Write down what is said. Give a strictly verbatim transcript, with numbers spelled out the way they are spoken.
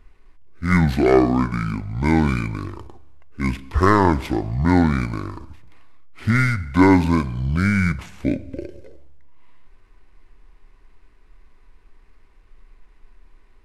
He was already a millionaire. His parents are millionaires. He doesn't need football.